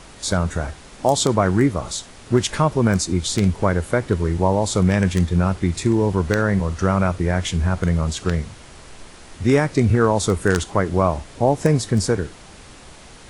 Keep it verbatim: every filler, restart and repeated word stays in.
soundtrack, also by Rivas, which complements each scene quite effectively while also managing to not be too overbearing or drown out the action happening on screen. The acting here also fares quite well, all things considered.